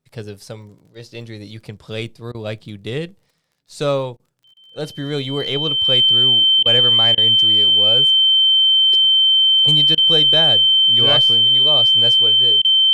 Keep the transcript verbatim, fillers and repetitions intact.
because of some wrist injury that you can play through like you did. So let's be real, you were able to play through whatever minor injury it was, and you just played bad, and you exactly. lost, and you lost, and that's what it is.